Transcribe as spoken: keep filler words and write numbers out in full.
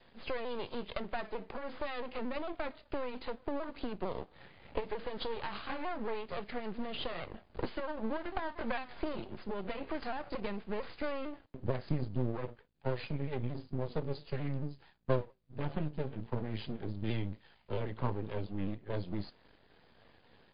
strain each infected person can then infect three to four people. It's essentially a higher rate of transmission. So what about the vaccines? Will they protect against this strain? Vaccines do work partially against most of the strains, but definitive information is being uh, recovered as we as we